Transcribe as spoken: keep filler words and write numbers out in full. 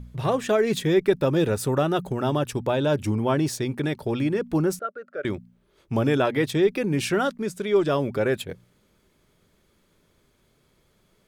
ભાવશાળી છે કે તમે રસોડાના ખૂણામાં છુપાયેલા જૂનવાણી સિંકને ખોલીને પુનઃસ્થાપિત કર્યું. મને લાગે છે કે નિષ્ણાત મિસ્ત્રીઓ જ આવું કરે છે.